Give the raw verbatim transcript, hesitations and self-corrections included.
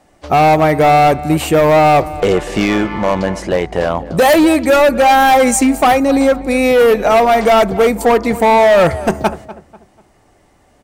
Oh my god, please show up. A few moments later. There you go, guys! He finally appeared! Oh my god, wave forty-four!